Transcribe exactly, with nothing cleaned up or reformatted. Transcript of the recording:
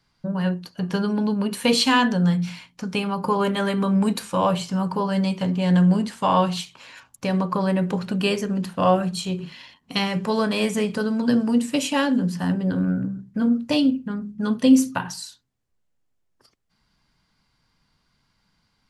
É todo mundo muito fechado, né? Então tem uma colônia alemã muito forte, tem uma colônia italiana muito forte, tem uma colônia portuguesa muito forte, é, polonesa, e todo mundo é muito fechado, sabe? Não, não tem, não, não tem espaço.